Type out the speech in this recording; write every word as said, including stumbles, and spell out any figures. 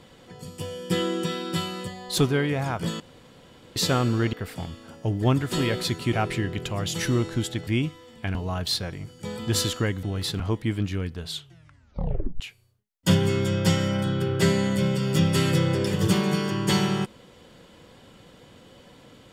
So there you have it. Sound radio microphone, a wonderfully executed capture your guitar's true acoustic V and a live setting. This is Greg Voice, and I hope you've enjoyed this.